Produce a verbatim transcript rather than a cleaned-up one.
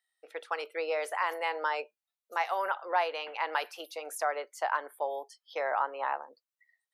for twenty-three years. And then my, my own writing and my teaching started to unfold here on the island.